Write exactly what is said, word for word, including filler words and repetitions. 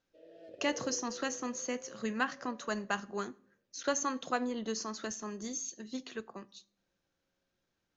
quatre cent soixante-sept rue Marc-Antoine Bargoin, soixante-trois mille deux cent soixante-dix Vic-le-Comte